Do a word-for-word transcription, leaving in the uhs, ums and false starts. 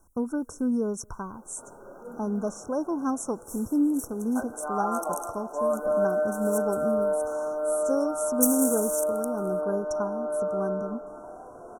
Over two years passed, and the Schlegel household continued to lead its life of culture but not of noble ease, still swimming gracefully on the grey tides of London.